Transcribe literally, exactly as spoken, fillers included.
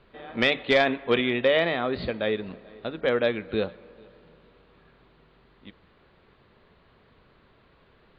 മേയ്ക്കാൻ ഒരു ഇടയനെ ആവശ്യമുണ്ടായിരുന്നു. അതിപ്പോൾ എവിടെ കിട്ടുക?